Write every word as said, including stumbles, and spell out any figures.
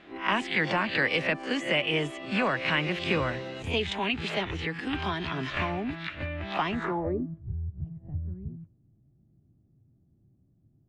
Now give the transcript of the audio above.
Ask your doctor if Epclusa is your kind of cure. Save twenty percent with your coupon on home, fine jewelry,